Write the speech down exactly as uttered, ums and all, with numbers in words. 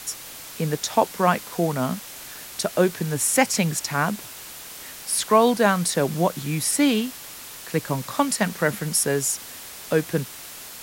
in the top right corner to open the Settings tab, scroll down to What You See, click on Content Preferences, open